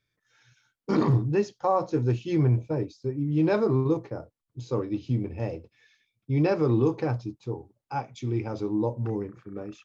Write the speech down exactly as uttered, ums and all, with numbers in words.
This part of the human face that you never look at, sorry, the human head, you never look at it all, actually has a lot more information.